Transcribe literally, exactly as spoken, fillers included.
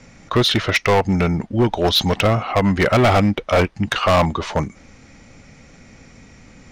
kürzlich verstorbenen Urgroßmutter haben wir allerhand alten Kram gefunden.